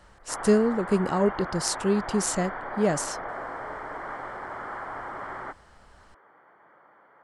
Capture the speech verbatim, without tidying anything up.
Still looking out at the street, he said, "Yes."